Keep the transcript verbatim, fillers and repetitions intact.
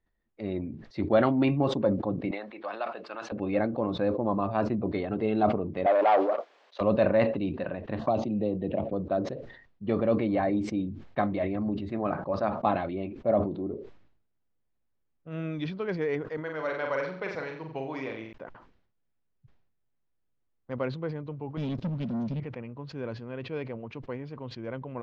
en- si fuera un mismo supercontinente y todas las personas se pudieran conocer de forma más fácil porque ya no tienen la frontera del agua, solo terrestre y terrestre es fácil de, de transportarse, yo creo que ya ahí sí cambiarían muchísimo las cosas para bien, pero a futuro. Mm, yo siento que sí, eh, me, me pare- me parece un pensamiento un poco idealista. Me parece un pensamiento un poco idealista porque también tienes que tener en consideración el hecho de que muchos países se consideran como